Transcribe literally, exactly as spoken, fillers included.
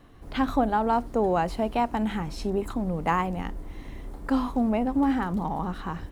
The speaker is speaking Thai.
ถ้าคนรอบๆตัวช่วยแก้ปัญหาชีวิตของหนูได้เนี่ยก็คงไม่ต้องมาหาหมออะค่ะ